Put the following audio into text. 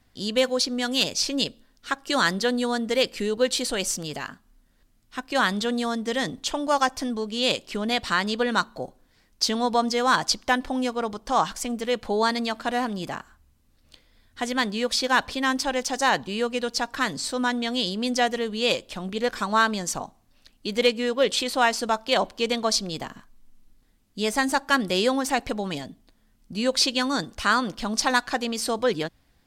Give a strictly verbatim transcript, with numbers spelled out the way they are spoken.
이백오십 명의 신입 학교 안전요원들의 교육을 취소했습니다. 학교 안전요원들은 총과 같은 무기에 교내 반입을 막고 증오범죄와 집단폭력으로부터 학생들을 보호하는 역할을 합니다. 하지만 뉴욕시가 피난처를 찾아 뉴욕에 도착한 수만 명의 이민자들을 위해 경비를 강화하면서 이들의 교육을 취소할 수밖에 없게 된 것입니다. 예산 삭감 내용을 살펴보면 뉴욕시경은 다음 경찰 아카데미 수업을 연